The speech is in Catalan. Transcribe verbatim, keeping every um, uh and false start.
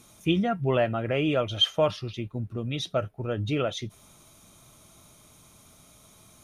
Filla, volem agrair els esforços i compromís per corregir la situació.